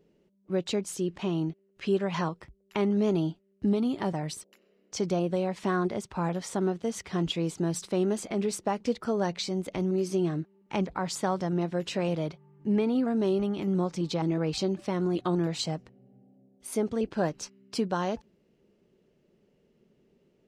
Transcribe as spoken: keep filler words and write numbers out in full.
Richard C. Payne, Peter Helk, and many, many others. Today they are found as part of some of this country's most famous and respected collections and museum, and are seldom ever traded, many remaining in multi-generation family ownership. Simply put, to buy a